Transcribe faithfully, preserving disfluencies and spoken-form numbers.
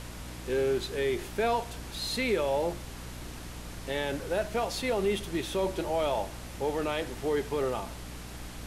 is a felt seal, and that felt seal needs to be soaked in oil overnight before you put it on.